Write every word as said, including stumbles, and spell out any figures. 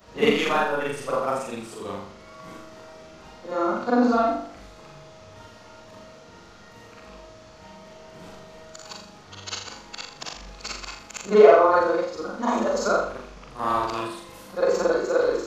Ich meine, da liegt doch ganz links sogar. Ja, könnte sein. Nee, aber weiter rechts, oder? Nein, da ist er. Ah, nice. Da ist er, da ist er, da ist er.